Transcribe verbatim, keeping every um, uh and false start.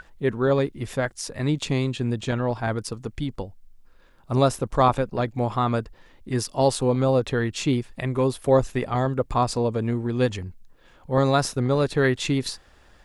it rarely effects any change in the general habits of the people, unless the prophet, like Muhammad, is also a military chief and goes forth the armed apostle of a new religion, or unless the military chiefs